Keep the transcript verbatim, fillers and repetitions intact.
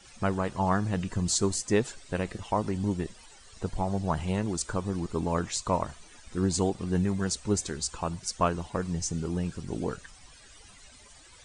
My right arm had become so stiff that I could hardly move it. The palm of my hand was covered with a large scar, the result of the numerous blisters caused by the hardness and the length of the work.